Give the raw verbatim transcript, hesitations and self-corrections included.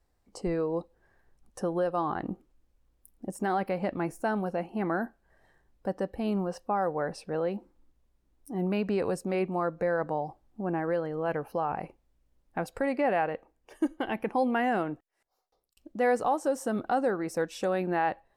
to, to live on. It's not like I hit my son with a hammer, but the pain was far worse, really. And maybe it was made more bearable when I really let her fly. I was pretty good at it. I can hold my own. There is also some other research showing that